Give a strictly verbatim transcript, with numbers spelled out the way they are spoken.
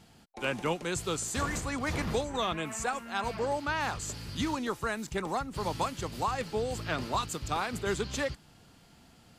Then don't miss the Seriously Wicked Bull Run in South Attleboro, Mass. You and your friends can run from a bunch of live bulls, and lots of times there's a chick